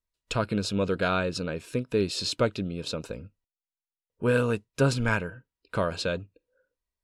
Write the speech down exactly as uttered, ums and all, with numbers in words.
talking to some other guys, and I think they suspected me of something." "Well, it doesn't matter," Kara said.